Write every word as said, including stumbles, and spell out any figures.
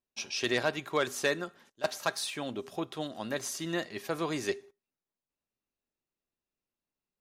Chez les radicaux alcènes, l'abstraction de protons en alcyne est favorisée.